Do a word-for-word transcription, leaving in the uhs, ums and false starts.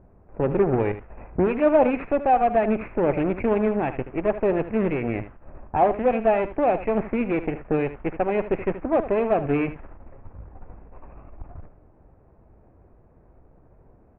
то другой. Не говорит, что та вода ничтожна, ничего не значит и достойна презрения, а утверждает то, о чем свидетельствует и самое существо той воды.